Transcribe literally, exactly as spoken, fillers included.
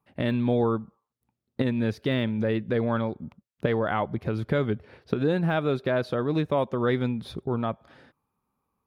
and more in this game. They they weren't they were out because of COVID. So they didn't have those guys. So I really thought the Ravens were not